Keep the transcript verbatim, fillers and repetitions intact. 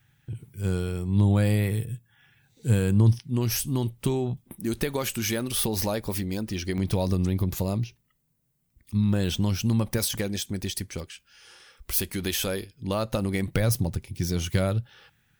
Uh, não é. Uh, não não não estou. Eu até gosto do género Souls-like, obviamente, e joguei muito Elden Ring quando falámos, mas não, não me apetece jogar neste momento este tipo de jogos. Por isso é que eu deixei lá, está no Game Pass, malta, quem quiser jogar.